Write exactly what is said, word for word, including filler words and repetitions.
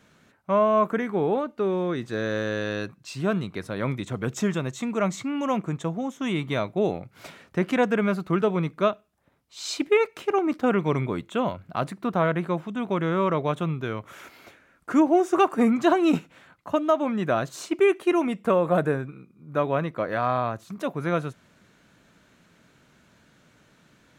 어 그리고 또 이제 지현님께서 영디 저 며칠 전에 친구랑 식물원 근처 호수 얘기하고 데키라 들으면서 돌다 보니까 십일 킬로미터를 걸은 거 있죠? 아직도 다리가 후들거려요 라고 하셨는데요. 그 호수가 굉장히 컸나 봅니다. 십일 킬로미터가 된다고 하니까 야 진짜 고생하셨어요.